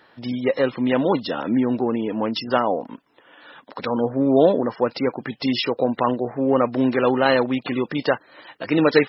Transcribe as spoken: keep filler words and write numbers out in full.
ya elfu mia moja miongoni mwa nchi zao. Mkutano huo unafuatia kupitishwa kwa mpango huo na bunge la Ulaya wiki iliyopita, lakini mataifa